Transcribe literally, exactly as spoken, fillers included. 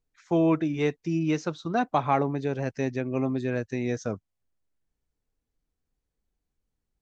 फूट, येती, ये सब सुना है? पहाड़ों में जो रहते हैं, जंगलों में जो रहते हैं, ये सब।